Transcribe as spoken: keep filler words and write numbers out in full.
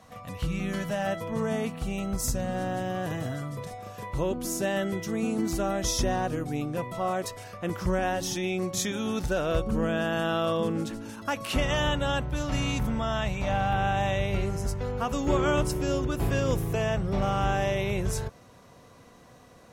and hear that breaking sound. Hopes and dreams are shattering apart and crashing to the ground. I cannot believe my eyes, how the world's filled with filth and lies.